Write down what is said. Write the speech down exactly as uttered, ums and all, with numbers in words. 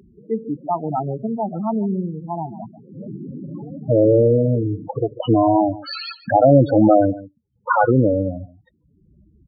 쓸 수 있다고 나는 생각을 하는 사람이야. 오, 그렇구나. 나랑은 정말 다르네.